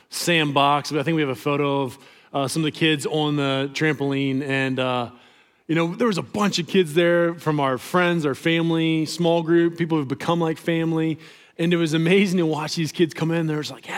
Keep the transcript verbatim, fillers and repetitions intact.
sandbox. I think we have a photo of uh, some of the kids on the trampoline. And, uh, you know, there was a bunch of kids there from our friends, our family, small group, people who've become like family. And it was amazing to watch these kids come in. There was like,